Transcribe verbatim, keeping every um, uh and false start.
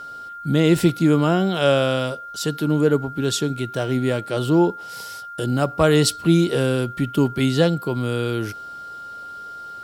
Mais effectivement, euh, cette nouvelle population qui est arrivée à Cazaux euh, n'a pas l'esprit euh, plutôt paysan comme euh,